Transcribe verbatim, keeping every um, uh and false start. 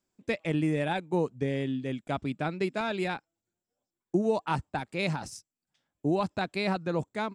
el liderazgo del, del capitán de Italia, hubo hasta quejas. Hubo hasta quejas de los,